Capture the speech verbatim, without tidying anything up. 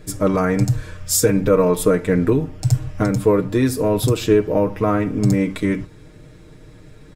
align center also I can do. And for this also shape outline, make it